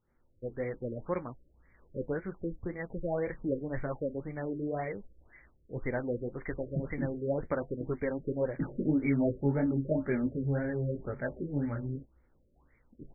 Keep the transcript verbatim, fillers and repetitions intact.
de todas formas. Entonces usted tenía que saber si alguien estaba jugando sin habilidades o si eran los otros que están jugando sin habilidades para que no supieran quién era. Y más jugando un campeón que juega de portátil, muy mal.